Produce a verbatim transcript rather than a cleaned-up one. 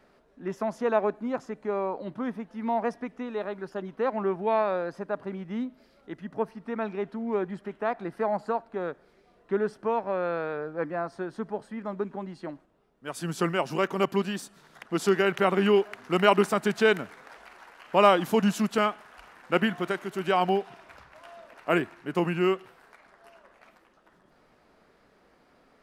L'essentiel à retenir, c'est qu'on peut effectivement respecter les règles sanitaires, on le voit euh, cet après-midi, et puis profiter malgré tout euh, du spectacle et faire en sorte que, que le sport euh, eh bien, se, se poursuive dans de bonnes conditions. Merci, monsieur le maire. Je voudrais qu'on applaudisse monsieur Gaël Perdriau, le maire de Saint-Étienne. Voilà, il faut du soutien. Nabil, peut-être que tu veux dire un mot. Allez, mets-toi au milieu.